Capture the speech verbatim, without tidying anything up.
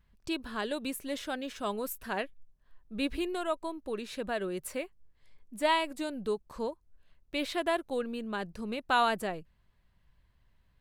একটি ভাল বিশ্লেষণী সংস্থার বিভিন্নরকম পরিষেবা রয়েছে যা একজন দক্ষ, পেশাদার কর্মীর মাধ্যমে পাওয়া যায়।